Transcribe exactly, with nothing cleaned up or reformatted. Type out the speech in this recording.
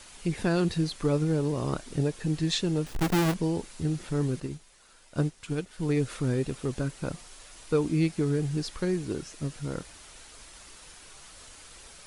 He found his brother-in-law in a condition of pitiable infirmity, and dreadfully afraid of Rebecca, though eager in his praises of her.